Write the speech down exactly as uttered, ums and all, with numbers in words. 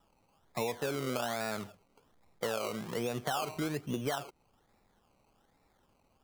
هو فيلم آه، آه، يعني انت عارف لونس بجاك